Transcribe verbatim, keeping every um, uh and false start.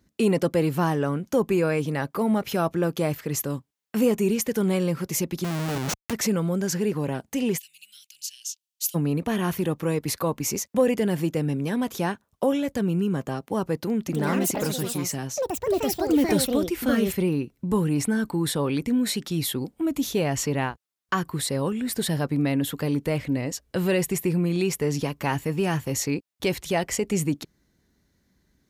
Είναι το περιβάλλον το οποίο έγινε ακόμα πιο απλό και εύχριστο. Διατηρήστε τον έλεγχο της επικοινωνίας, ταξινομώντας γρήγορα τη λίστα μηνυμάτων σας. Στο μίνι παράθυρο προεπισκόπησης μπορείτε να δείτε με μια ματιά όλα τα μηνύματα που απαιτούν την άμεση προσοχή σας. Με το Spotify Free μπορείς να ακούς όλη τη μουσική σου με τυχαία σειρά. Άκουσε όλους τους αγαπημένους σου καλλιτέχνες, βρες τις στιγμιλίστες για κάθε διάθεση και φτιάξε τις δικές